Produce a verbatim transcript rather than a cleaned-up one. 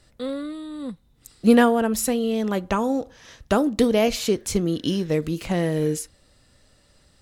Mm. You know what I'm saying? Like, don't, don't do that shit to me either, because